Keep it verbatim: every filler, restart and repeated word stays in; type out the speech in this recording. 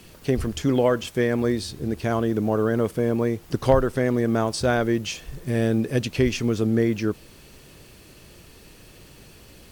Came from two large families in the county, the Martireno family, the Carter family in Mount Savage, and education was a major